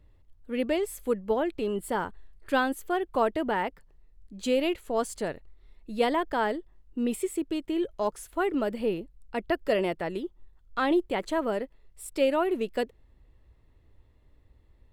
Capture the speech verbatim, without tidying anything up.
rebels football टीमचा transfer quarterback Jared foster याला काल मिसिसिपीतील ऑक्सफर्डमध्ये अटक करण्यात आली आणि त्याच्यावर स्टेरॉईड विकत